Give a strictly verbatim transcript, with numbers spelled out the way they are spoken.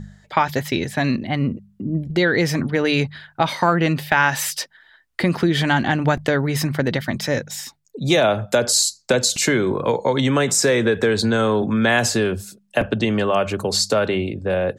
hypotheses, and, and there isn't really a hard and fast conclusion on, on what the reason for the difference is. Yeah, that's that's true. Or, or you might say that there's no massive epidemiological study that